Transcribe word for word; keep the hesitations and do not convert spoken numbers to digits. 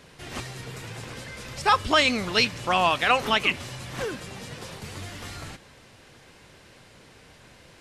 Stop playing Leapfrog. I don't like it.